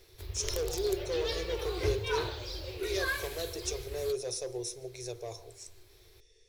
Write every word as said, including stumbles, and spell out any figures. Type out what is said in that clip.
Przechodziły koło niego kobiety i jak komety ciągnęły za sobą smugi zapachów.